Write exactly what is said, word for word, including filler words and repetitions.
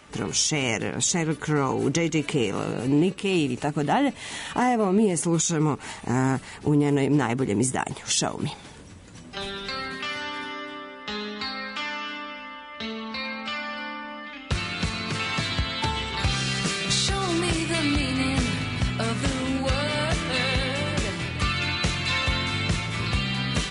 Cher, Sheryl Crow, J J Cale, Nick Cave i tako dalje. A evo, mi je slušamo uh, u njenoj najboljem izdanju, Show Me.